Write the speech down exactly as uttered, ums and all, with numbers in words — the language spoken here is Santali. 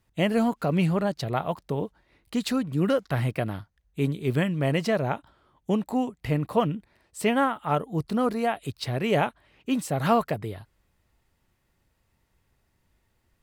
ᱮᱱᱨᱮᱦᱚᱸ ᱠᱟᱹᱢᱤᱦᱚᱨᱟ ᱪᱟᱞᱟᱜ ᱚᱠᱛᱚ ᱠᱤᱪᱷᱩ ᱧᱩᱲᱟᱹᱜ ᱛᱟᱦᱮᱸ ᱠᱟᱱᱟ ᱾ ᱤᱧ ᱤᱵᱷᱮᱱᱴ ᱢᱮᱹᱱᱮᱡᱟᱨᱟᱜ ᱩᱱᱠᱩ ᱴᱷᱮᱱ ᱠᱷᱚᱱ ᱥᱮᱬᱟ ᱟᱨ ᱩᱛᱱᱟᱹᱣ ᱨᱮᱭᱟᱜ ᱤᱪᱪᱷᱟᱹ ᱨᱮᱭᱟᱜ ᱤᱧ ᱥᱟᱨᱦᱟᱣ ᱟᱠᱟᱫᱮᱭᱟ ᱾